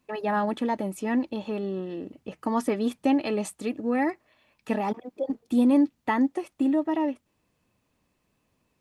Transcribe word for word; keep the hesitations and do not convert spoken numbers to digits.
que me llama mucho la atención es el, es cómo se visten, el streetwear, que realmente tienen tanto estilo para vestir.